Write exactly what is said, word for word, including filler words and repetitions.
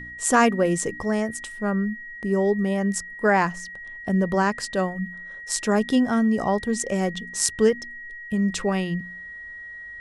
Sideways it glanced from the old man's grasp, and the black stone, striking on the altar's edge, split in twain.